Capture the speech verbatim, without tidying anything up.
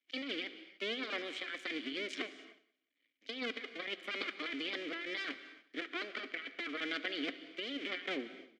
किन यति अनुशासनहीन छौ? किन परीक्षामा अध्ययन गर्न र अङ्क प्राप्त गर्न पनि यति गाह्रो